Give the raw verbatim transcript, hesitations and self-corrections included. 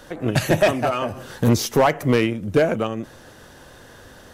lightning can come down and strike me dead on